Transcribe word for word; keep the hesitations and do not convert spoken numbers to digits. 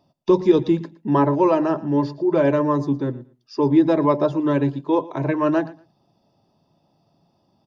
Tokiotik margolana Moskura eraman zuten, Sobietar Batasunarekiko harremanak